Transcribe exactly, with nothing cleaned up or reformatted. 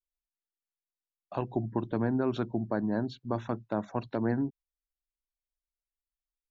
El comportament dels acompanyants va afectar fortament